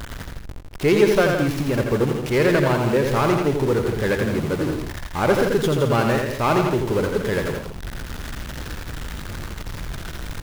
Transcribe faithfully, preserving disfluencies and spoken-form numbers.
K S R D C எனப்படும் கேரள மாநில சாலை போக்குவரத்து கழகம் என்பது அரசுக்கு சொந்தமான சாலை போக்குவரத்து கழகம்.